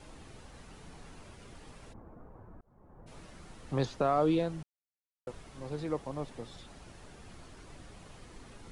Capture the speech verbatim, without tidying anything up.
Me estaba viendo, no sé si lo conozcas.